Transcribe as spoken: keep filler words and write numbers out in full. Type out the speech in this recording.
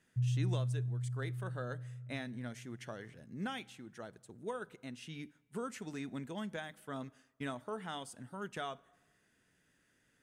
She loves it, works great for her, and you know she would charge it at night, she would drive it to work, and she virtually, when going back from you know her house and her job,